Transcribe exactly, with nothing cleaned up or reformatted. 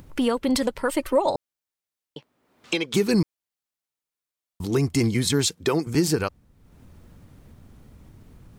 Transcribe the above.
be open to the perfect role. In a given LinkedIn users don't visit us.